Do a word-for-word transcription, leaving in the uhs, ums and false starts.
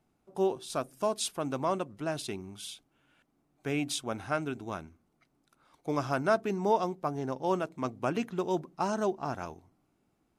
ko sa Thoughts from the Mount of Blessings, page one hundred one. Kung hahanapin mo ang Panginoon at magbalik loob araw-araw,